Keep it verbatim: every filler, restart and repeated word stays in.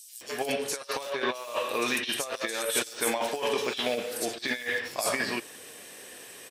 Vom putea scoate la licitație acest semafor după ce vom obține avizul